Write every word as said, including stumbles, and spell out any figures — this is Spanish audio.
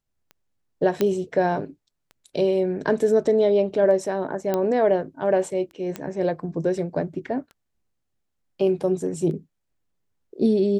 la física. Em, antes no tenía bien claro hacia, hacia dónde, ahora, ahora sé que es hacia la computación cuántica. Entonces sí.